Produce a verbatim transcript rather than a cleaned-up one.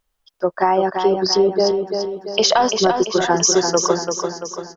Tokája képződött, és asztmatikusan szuszogott.